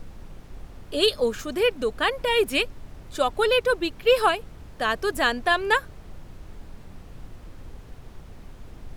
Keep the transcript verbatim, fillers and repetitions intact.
এই ওষুধের দোকানটায় যে চকোলেটও বিক্রি হয় তা তো জানতাম না!